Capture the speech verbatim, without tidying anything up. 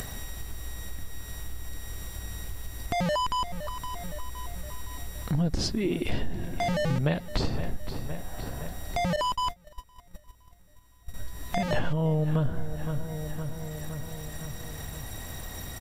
Let's see. Met. At home.